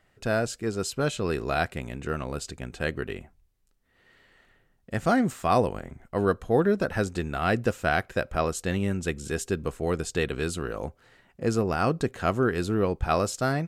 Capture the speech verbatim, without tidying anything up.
task is especially lacking in journalistic integrity. If I'm following a reporter that has denied the fact that Palestinians existed before the State of Israel is allowed to cover Israel-Palestine,